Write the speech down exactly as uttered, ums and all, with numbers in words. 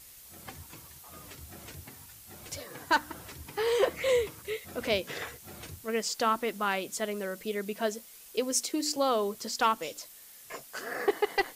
Okay, we're gonna stop it by setting the repeater because it was too slow to stop it.